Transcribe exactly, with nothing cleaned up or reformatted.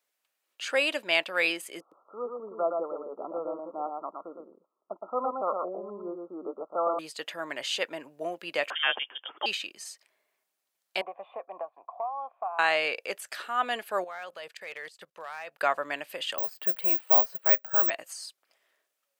Trade of manta rays is strictly regulated under the international treaties, and permits are only issued if authorities determine a shipment won't be detrimental to the species. And if a shipment doesn't qualify, it's common for wildlife traders to bribe government officials to obtain falsified permits.